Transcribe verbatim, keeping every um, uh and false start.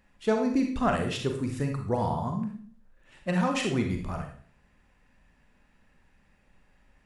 Shall we be punished if we think wrong? And how shall we be punished?